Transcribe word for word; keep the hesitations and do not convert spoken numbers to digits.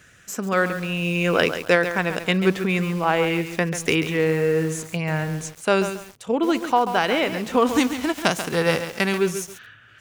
similar to me, like they're kind of in between life and stages. And so I was totally called that in and totally manifested it. And it was